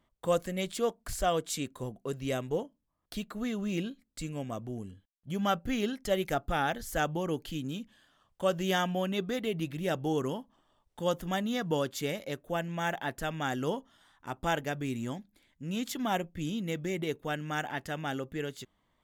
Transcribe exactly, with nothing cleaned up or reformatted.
Koth ne chok saa ochiko odhiambo, kik wiyi wil ting'o mabul. Jumapil tarik apar saa aboro okinyi, kodh yamo ne bede digri aboro, koth manie boche e kwan mar atamalo apar gabiriyo, ng'ich mar pi ne bede e kwan mar atamalo piero ochiko.